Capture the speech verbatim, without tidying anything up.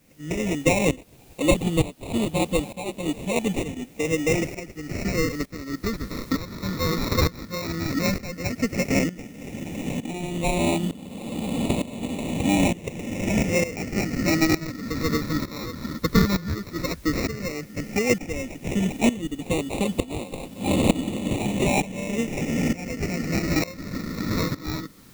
million dollars, alleging that two of Hawthorne's properly compensated for her late husband's share in the family business. Yes, I'd like to come in. And, um, the people used to Doctor Share and Ford says it seems only to become something else.